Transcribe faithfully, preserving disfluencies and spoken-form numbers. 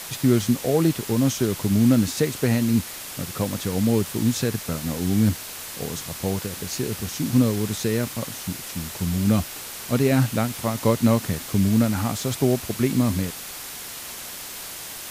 Styrelsen årligt undersøger kommunernes sagsbehandling, når det kommer til området for udsatte børn og unge. Årets rapport er baseret på syv hundrede og otte sager fra syvogtyve kommuner. Og det er langt fra godt nok, at kommunerne har så store problemer med